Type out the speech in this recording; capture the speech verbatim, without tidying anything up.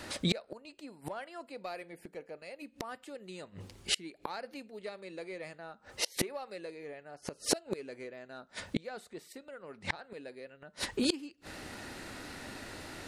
یا انہی کی وانیوں کے بارے میں فکر کرنا، یعنی پانچوں نیم، شری آرتی پوجا میں لگے رہنا، سیوا میں لگے رہنا، ستسنگ میں لگے رہنا، یا اس کے سمرن اور دھیان میں لگے رہنا، یہی